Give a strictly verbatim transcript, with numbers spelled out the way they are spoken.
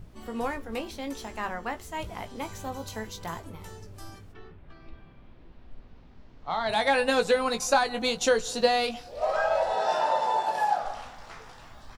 For more information, check out our website at next level church dot net. All right, I got to know, is everyone excited to be at church today?